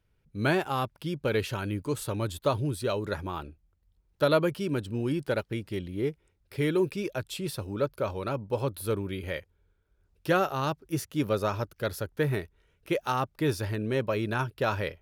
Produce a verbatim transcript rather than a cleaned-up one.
میں آپ کی پریشانی کو سمجھتا ہوں ضیاء الرحمٰن۔ طلباء کی مجموعی ترقی کے لیے کھیلوں کی اچھی سہولت کا ہونا بہت ضروری ہے۔ کیا آپ اس کی وضاحت کر سکتے ہیں کہ آپ کے ذہن میں بعینہٖ کیا ہے؟